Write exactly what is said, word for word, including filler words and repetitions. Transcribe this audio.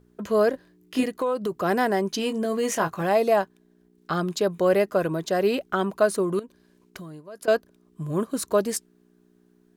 वर्सभर किरकोळ दुकानांनांची नवी सांखळ आयल्या, आमचे बरे कर्मचारी आमकां सोडून थंय वचत म्हूण हुसको दिस